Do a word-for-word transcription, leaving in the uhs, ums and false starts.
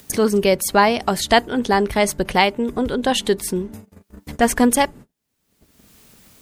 Arbeitslosengeld zwei aus Stadt und Landkreis begleiten und unterstützen. Das Konzept